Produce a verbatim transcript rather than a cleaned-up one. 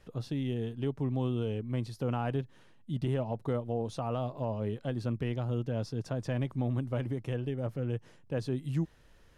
at se uh, Liverpool mod uh, Manchester United i det her opgør, hvor Salah og uh, Alisson Becker havde deres uh, Titanic moment, hvad det vi kalde det i hvert fald, uh, deres uh, jul.